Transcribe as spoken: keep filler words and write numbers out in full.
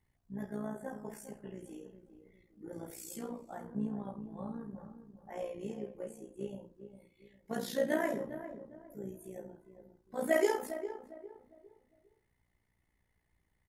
На глазах у всех людей было все одним обманом, а я верю по сей день. Поджидаю, то и дело. Позовет,